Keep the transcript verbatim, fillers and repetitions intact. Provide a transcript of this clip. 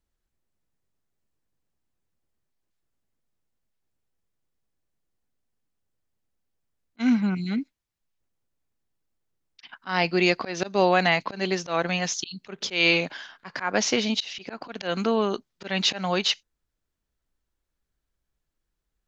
Uhum. Ai, guria, coisa boa, né? Quando eles dormem assim, porque acaba se a gente fica acordando durante a noite.